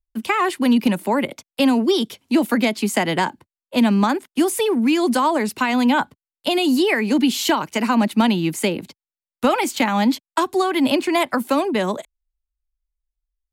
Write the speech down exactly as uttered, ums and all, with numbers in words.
of cash when you can afford it. In a week, you'll forget you set it up. In a month, you'll see real dollars piling up. In a year, you'll be shocked at how much money you've saved. Bonus challenge, upload an internet or phone bill